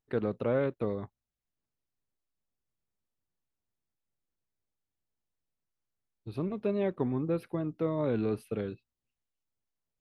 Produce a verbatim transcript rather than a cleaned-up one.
que lo trae todo. Eso no tenía como un descuento de los tres.